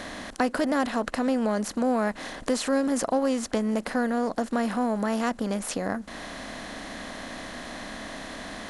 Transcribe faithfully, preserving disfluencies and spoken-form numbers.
I could not help coming once more. This room has always been the kernel of my home, my happiness here.